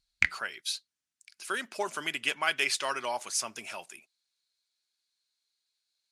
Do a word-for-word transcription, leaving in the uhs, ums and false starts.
craves. It's very important for me to get my day started off with something healthy.